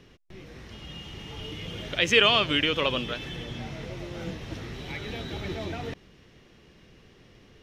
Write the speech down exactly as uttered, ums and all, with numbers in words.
ऐसे ही रहो, वीडियो थोड़ा बन रहा है।